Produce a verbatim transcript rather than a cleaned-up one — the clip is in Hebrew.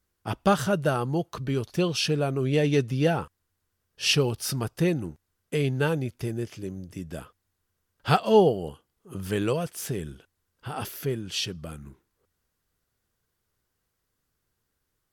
הפחד העמוק ביותר שלנו היא הידיעה שעוצמתנו אינה ניתנת למדידה. האור ולא הצל, האפל שבנו.